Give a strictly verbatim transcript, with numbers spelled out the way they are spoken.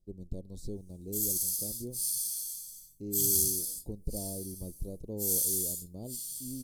implementar, no sé, una ley, algún cambio eh, contra el maltrato eh, animal y